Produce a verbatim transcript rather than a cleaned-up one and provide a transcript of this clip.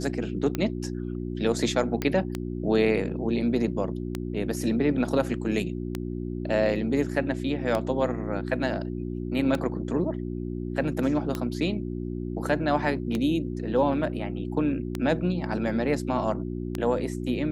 بذاكر دوت نت اللي هو سي شارب وكده، والامبيدد برضه، بس الامبيدد بناخدها في الكليه. الامبيدد خدنا فيها يعتبر خدنا اثنين مايكرو كنترولر، خدنا ثمانية واحد وخمسين، وخدنا واحد جديد اللي هو يعني يكون مبني على معماريه اسمها ارم اللي هو اس تي ام